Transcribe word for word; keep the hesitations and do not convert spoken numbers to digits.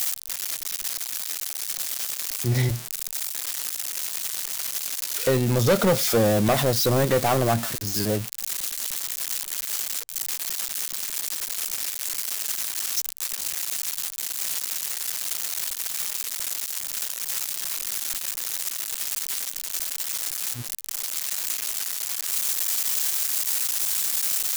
المذاكرة في المرحلة الثانوية كانت عاملة معاك ازاي؟